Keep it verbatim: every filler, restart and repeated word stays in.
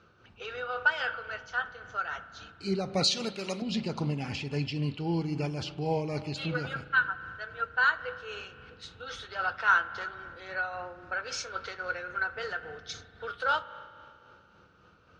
E mio papà era commerciante in foraggi. E la passione per la musica come nasce? Dai genitori, dalla scuola, che sì, studia? Da mio, da mio padre, che lui studiava canto, era un, era un bravissimo tenore, aveva una bella voce. Purtroppo